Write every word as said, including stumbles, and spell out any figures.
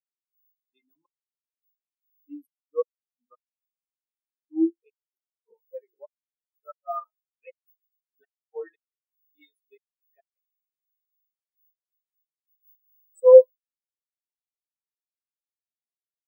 the number is two x. So very what the uh, next fold is the so